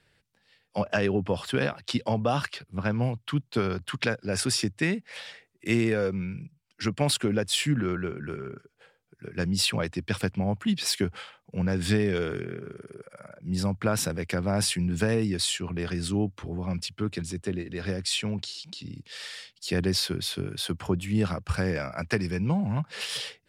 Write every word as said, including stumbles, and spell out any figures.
aéroportuaire qui embarque vraiment toute, toute la, la société. Et euh, je pense que là-dessus, le, le, le, la mission a été parfaitement remplie, parce qu'on avait euh, mis en place avec Havas une veille sur les réseaux pour voir un petit peu quelles étaient les, les réactions qui, qui, qui allaient se, se, se produire après un, un tel événement. Hein.